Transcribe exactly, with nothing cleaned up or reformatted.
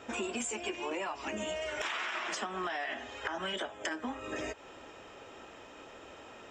일이 쓸 게 뭐예요, 어머니? 정말 아무 일 없다고?